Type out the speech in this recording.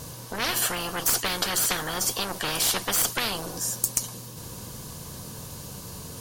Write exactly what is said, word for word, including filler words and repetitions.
Winfrey would spend her summers in Bay Shepherd Springs.